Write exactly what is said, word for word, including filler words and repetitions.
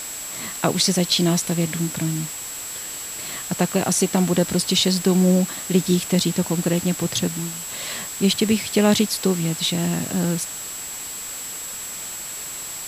A už se začíná stavět dům pro ně. A takhle asi tam bude prostě šest domů lidí, kteří to konkrétně potřebují. Ještě bych chtěla říct tu věc, že